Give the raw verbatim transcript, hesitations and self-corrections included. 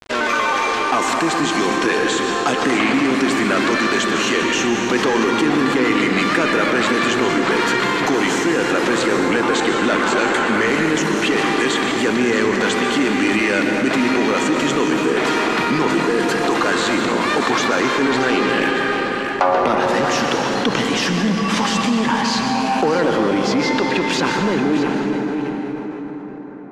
Αυτές τις γιορτές, ατελείωτες δυνατότητες στο χέρι σου με τα ολοκαίρια ελληνικά τραπέζια της Novibet. Κορυφαία τραπέζια ρουλέτας και blackjack με Έλληνες κουπιέριδες για μια εορταστική εμπειρία με την υπογραφή της Novibet. Novibet, το καζίνο όπως θα ήθελες να είναι. Παραδέψου το, το παιδί σου είναι φωστήρας. Ώρα να γνωρίσεις το πιο ψαχμένο είναι.